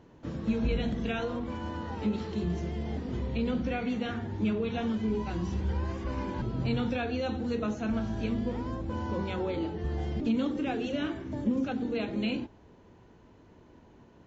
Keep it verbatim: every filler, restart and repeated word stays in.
y hubiera entrado en mis quince. En otra vida mi abuela no tuvo cáncer. En otra vida pude pasar más tiempo con mi abuela. En otra vida nunca tuve acné.